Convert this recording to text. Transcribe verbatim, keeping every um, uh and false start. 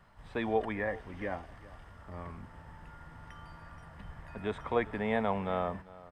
see what we actually got. Um, I just clicked it in on uh,